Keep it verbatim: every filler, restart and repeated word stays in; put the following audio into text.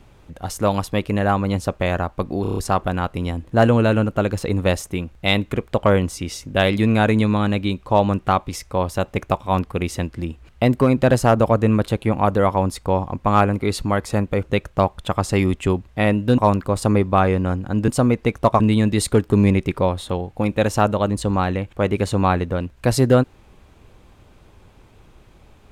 As long as may kinalaman yan sa pera, pag-uusapan natin yan. Lalong-lalo na talaga sa investing and cryptocurrencies. Dahil yun nga rin yung mga naging common topics ko sa TikTok account ko recently. And kung interesado ko din ma-check yung other accounts ko, ang pangalan ko is Mark Senpai TikTok tsaka sa YouTube. And dun account ko sa may bio nun. Andun sa may TikTok account din yung Discord community ko. So kung interesado ka din sumali, pwede ka sumali doon. Kasi doon,